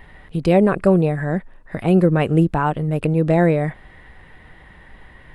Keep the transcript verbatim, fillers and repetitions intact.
He dared not go near her. Her anger might leap out and make a new barrier.